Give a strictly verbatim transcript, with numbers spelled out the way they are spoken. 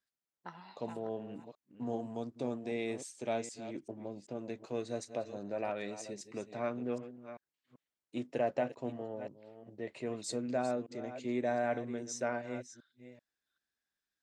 Ajá, como un, como un montón de extras y un montón de cosas pasando a la vez y explotando. Y trata como de que un soldado tiene que ir a dar un mensaje